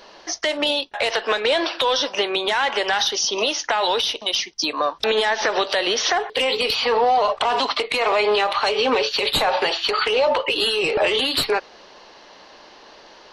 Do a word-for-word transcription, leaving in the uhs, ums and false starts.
Этот момент тоже для меня, для нашей семьи стал очень ощутимым. Меня зовут Алиса. Прежде всего, продукты первой необходимости, в частности хлеб, и лично